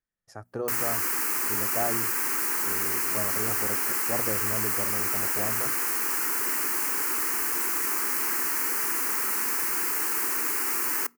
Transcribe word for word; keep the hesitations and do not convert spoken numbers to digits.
desastrosa, de local. Eh, bueno, perdimos por el cuarto de final del torneo que estamos jugando.